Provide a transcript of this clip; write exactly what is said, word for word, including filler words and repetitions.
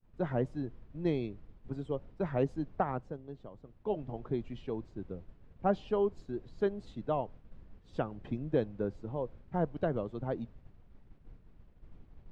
这还是内，不是说这还是大乘跟小乘共同可以去修持的。他修持升起到想平等的时候，他还不代表说他一